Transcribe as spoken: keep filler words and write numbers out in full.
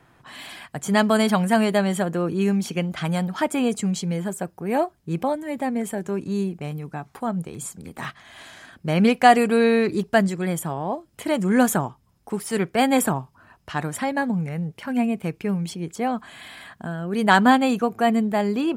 지난번에 정상회담에서도 이 음식은 단연 화제의 중심에 섰었고요. 이번 회담에서도 이 메뉴가 포함되어 있습니다. 메밀가루를 익반죽을 해서 틀에 눌러서 국수를 빼내서 바로 삶아먹는 평양의 대표 음식이죠. 어, 우리 남한의 이것과는 달리